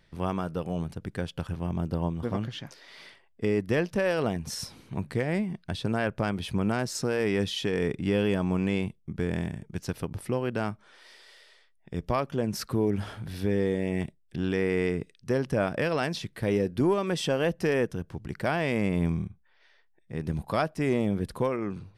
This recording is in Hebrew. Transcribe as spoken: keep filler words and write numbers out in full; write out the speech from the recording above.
חברה מהדרום, אתה ביקשת חברה מהדרום, נכון? בבקשה. דלתא איירליינס, אוקיי? השנה היא אלפיים שמונה עשרה, יש ירי המוני בבית ספר בפלורידה, פארקלנד סקול, ולדלתא איירליינס, שכידוע משרתת רפובליקאים, דמוקרטים, ואת כל